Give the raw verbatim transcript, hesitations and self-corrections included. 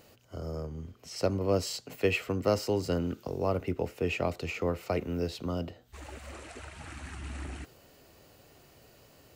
Um, some of us fish from vessels, and a lot of people fish off the shore fighting this mud.